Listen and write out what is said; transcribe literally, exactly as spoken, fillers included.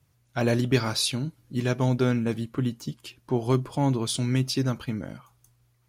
À la Libération, il abandonne la vie politique pour reprendre son métier d'imprimeur.